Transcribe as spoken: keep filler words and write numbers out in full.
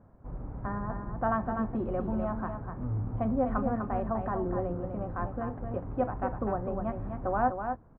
ตารางสถิติอะไรพวกนี้ค่ะแทนที่จะทำให้มันไปเท่ากันหรืออะไรอย่างนี้ใช่ไหมคะเพื่อเปรียบเทียบอัตราส่วนอะไรเงี้ยแต่ว่า